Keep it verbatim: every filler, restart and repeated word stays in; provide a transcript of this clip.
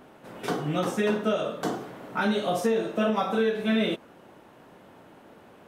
नसेल तर आणि असेल तर मात्र या ठिकाणी